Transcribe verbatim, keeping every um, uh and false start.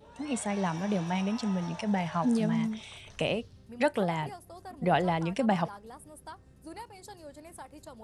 Những cái sai lầm nó đều mang đến cho mình những cái bài học Dạ mà vâng. kể rất là gọi là những cái bài học